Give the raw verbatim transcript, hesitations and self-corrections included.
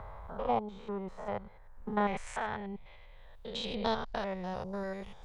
Renju said, "My son, do you not utter that word.